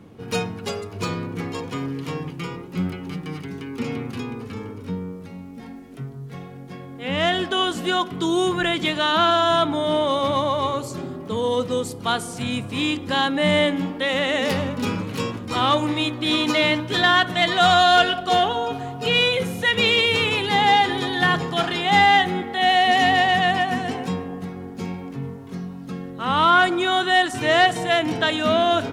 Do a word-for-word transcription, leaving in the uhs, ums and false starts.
El dos de octubre llegamos todos pacíficamente a un mitin en Tlatelolco, quince mil en la corriente. Año del sesenta y ocho,